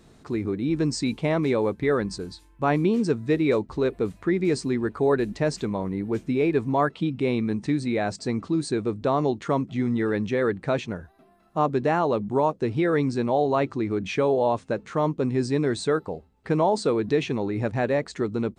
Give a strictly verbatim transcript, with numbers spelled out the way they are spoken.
Likelihood even see cameo appearances by means of video clip of previously recorded testimony with the aid of marquee game enthusiasts inclusive of Donald Trump Junior and Jared Kushner. Abdallah brought the hearings in all likelihood show off that Trump and his inner circle can also additionally have had extra than a